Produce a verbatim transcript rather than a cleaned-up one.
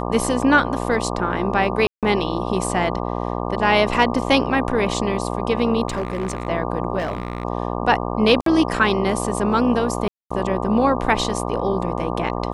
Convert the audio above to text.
"This is not the first time, by a great many," he said, "that I have had to thank my parishioners for giving me tokens of their goodwill. But neighborly kindness is among those things that are the more precious the older they get.